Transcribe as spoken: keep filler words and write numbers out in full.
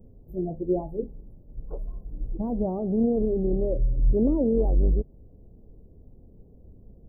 ဆက်လက်ပြရစီဒါကြောင့်လူငယ်တွေအနေနဲ့ဒီမရေးရဘူး